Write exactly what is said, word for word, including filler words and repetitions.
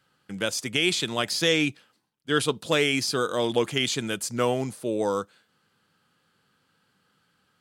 investigation. Like, say there's a place or, or a location that's known for